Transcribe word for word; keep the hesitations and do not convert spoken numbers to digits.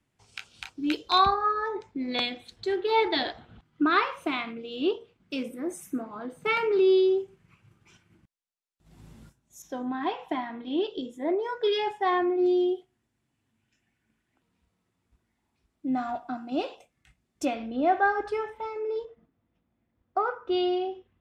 We all live together. My family is a small family. So my family is a nuclear family. Now Amit, tell me about your family. Okay.